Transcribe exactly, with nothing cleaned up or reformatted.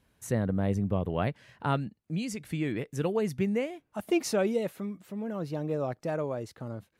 Sound amazing, by the way. Um, music for you, has it always been there? I think so, yeah. From from when I was younger, like Dad always kind of